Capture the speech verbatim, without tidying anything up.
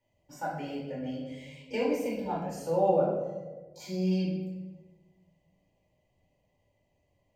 saber também. Eu me sinto uma pessoa que